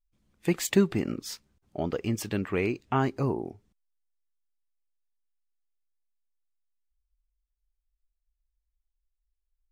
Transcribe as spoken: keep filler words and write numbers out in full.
Fix two pins on the incident ray I O.